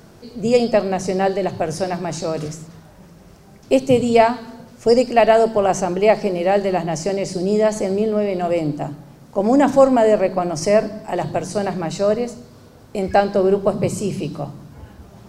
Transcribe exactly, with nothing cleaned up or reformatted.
Día Internacional de las Personas Mayores. Este día fue declarado por la Asamblea General de las Naciones Unidas en mil novecientos noventa como una forma de reconocer a las personas mayores en tanto grupo específico,